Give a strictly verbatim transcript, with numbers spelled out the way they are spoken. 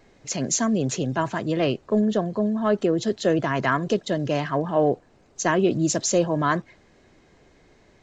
疫情三年前爆發以嚟，公眾公開叫出最大膽激進嘅口號。十一月二十四號晚，